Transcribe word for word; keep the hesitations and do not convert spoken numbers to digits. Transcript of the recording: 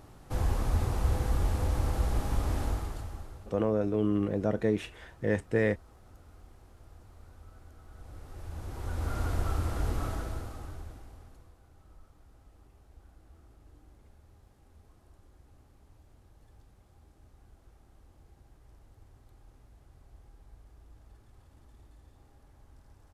tono del un, el Dark Age, este